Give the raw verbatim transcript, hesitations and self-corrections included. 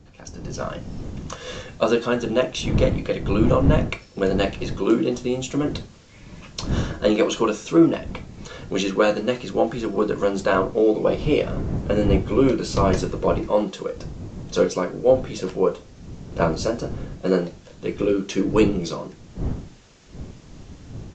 cast a design. Other kinds of necks you get, you get a glued on neck, where the neck is glued into the instrument, and you get what's called a through neck, which is where the neck is one piece of wood that runs down all the way here, and then they glue the sides of the body onto it. So it's like one piece of wood down the centre, and then they glue two wings on.